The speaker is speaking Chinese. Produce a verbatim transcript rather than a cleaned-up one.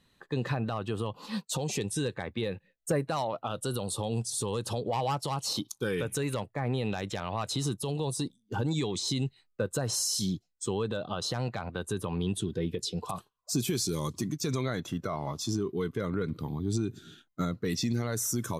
更看到就是说从选制的改变再到呃这种从所谓从娃娃抓起的这一种概念来讲的话，其实中共是很有心的在洗所谓的呃香港的这种民主的一个情况。是确实哦，建中刚才也提到哦，其实我也非常认同哦，就是呃北京他在思考